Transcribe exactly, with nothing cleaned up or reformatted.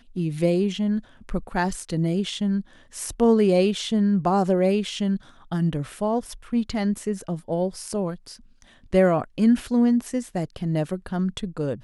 evasion, procrastination, spoliation, botheration, under false pretenses of all sorts. There are influences that can never come to good.